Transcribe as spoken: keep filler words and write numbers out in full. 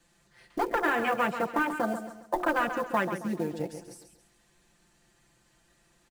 Ne kadar yavaş yaparsanız o kadar çok faydasını göreceksiniz.